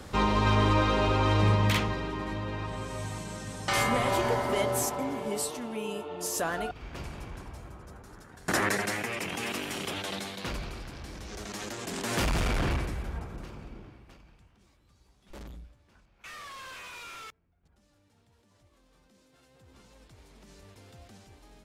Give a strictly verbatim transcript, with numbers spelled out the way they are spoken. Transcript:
Tragic events in history. Sonic.